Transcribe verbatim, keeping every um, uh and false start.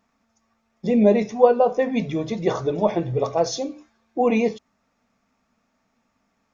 Lemmer i twalaḍ tavidyut i d-ixdem Muḥend Belqasem, ur iyi-ttwaliɣ.